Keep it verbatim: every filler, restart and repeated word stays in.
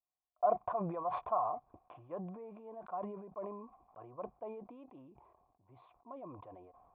अर्थव्यवस्था कियद्वेगेन कार्यविपणिं परिवर्तयतीति विस्मयं जनयति।